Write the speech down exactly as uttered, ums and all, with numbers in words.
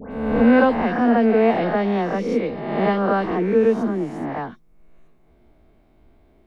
동유럽 발칸반도의 알바니아가 칠, 이란과 단류를 선언했습니다.